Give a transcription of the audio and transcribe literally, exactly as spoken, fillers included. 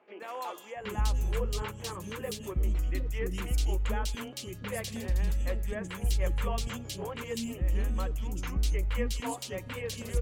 Now I realize whole land kind of flip with me. They did me, go grab me, respect me, address me, employ me, don't hate me. My true truth can give talk that gives real